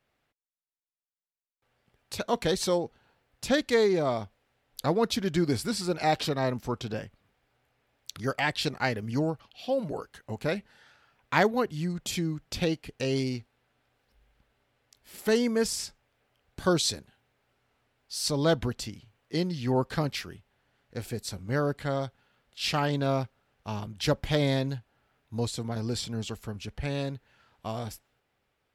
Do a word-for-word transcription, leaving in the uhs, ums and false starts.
T- okay, so take a, uh, I want you to do this. This is an action item for today. Your action item, your homework, okay? I want you to take a famous person, celebrity in your country. If it's America, China, um, Japan, most of my listeners are from Japan, uh,